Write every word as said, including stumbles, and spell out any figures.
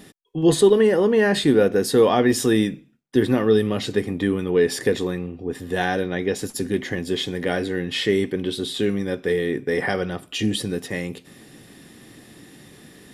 Well, so let me let me ask you about that. So obviously, there's not really much that they can do in the way of scheduling with that, and I guess it's a good transition. The guys are in shape, and just assuming that they they have enough juice in the tank.